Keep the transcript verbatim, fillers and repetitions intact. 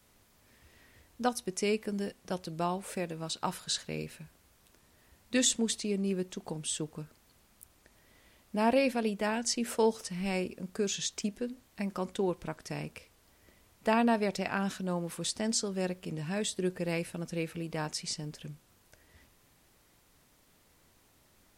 Dat betekende dat de bouw verder was afgeschreven. Dus moest hij een nieuwe toekomst zoeken. Na revalidatie volgde hij een cursus typen en kantoorpraktijk. Daarna werd hij aangenomen voor stencilwerk in de huisdrukkerij van het revalidatiecentrum.